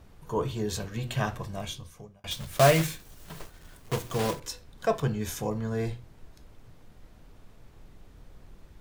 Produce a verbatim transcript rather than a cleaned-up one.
got here is a recap of National four, National five. We've got a couple of new formulae.